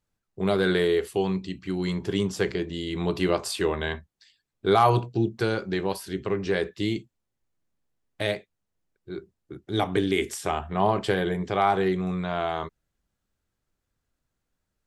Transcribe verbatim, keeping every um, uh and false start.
una delle fonti più intrinseche di motivazione. L'output dei vostri progetti è la bellezza, no? Cioè l'entrare in un...